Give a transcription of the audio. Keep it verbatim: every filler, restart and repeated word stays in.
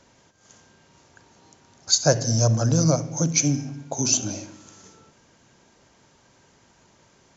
Кстати, я болела очень вкусное.